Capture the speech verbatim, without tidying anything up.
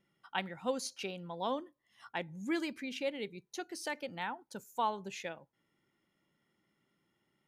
I'm your host, Jane Malone. I'd really appreciate it if you took a second now to follow the show.